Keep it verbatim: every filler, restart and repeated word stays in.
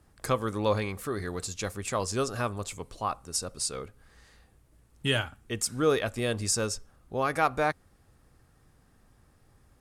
cover the low-hanging fruit here, which is Jeffrey Charles. He doesn't have much of a plot this episode. Yeah. It's really, at the end, he says, well, I got back